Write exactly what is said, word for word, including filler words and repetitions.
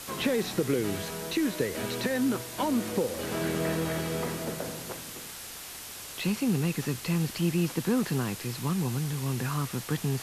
Chase the Blues, Tuesday at ten on four. Chasing the makers of Thames T V's The Bill tonight is one woman who, on behalf of Britain's